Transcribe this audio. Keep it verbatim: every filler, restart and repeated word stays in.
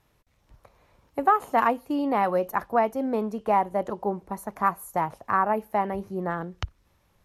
Efallai aeth hi i newid ac wedyn mynd i gerdded o gwmpas y castell ar ei phen ei hunan.